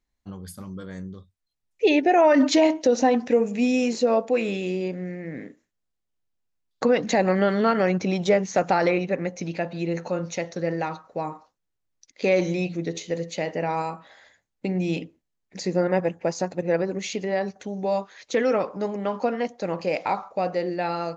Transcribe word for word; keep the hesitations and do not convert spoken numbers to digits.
che stanno bevendo. Sì, però il getto, sa, improvviso, poi mh, come- cioè, non, non hanno l'intelligenza tale che gli permette di capire il concetto dell'acqua, che è liquido, eccetera, eccetera. Quindi, secondo me, per questo, anche perché la vedono uscire dal tubo, cioè loro non, non connettono che acqua del